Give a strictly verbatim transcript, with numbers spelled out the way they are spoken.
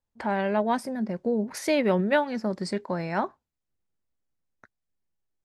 달라고 하시면 되고 혹시 몇 명이서 드실 거예요?